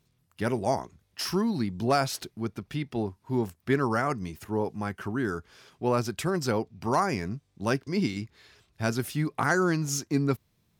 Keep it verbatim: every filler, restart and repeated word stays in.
get along. Truly blessed with the people who have been around me throughout my career. Well, as it turns out, Brian, like me, has a few irons in the